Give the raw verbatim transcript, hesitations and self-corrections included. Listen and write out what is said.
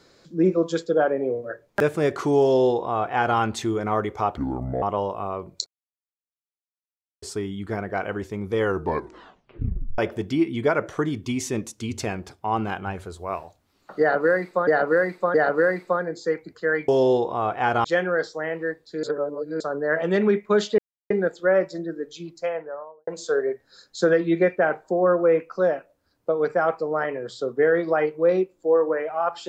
legal just about anywhere. Definitely a cool uh, add-on to an already popular model. Uh, obviously, you kind of got everything there, but like the de you got a pretty decent detent on that knife as well. Yeah, very fun. Yeah, very fun. Yeah, very fun and safe to carry. Full uh, add-on. Generous lander to on there, and then we pushed it in the threads into the G ten. They're all inserted so that you get that four-way clip, but without the liners. So very lightweight, four-way option.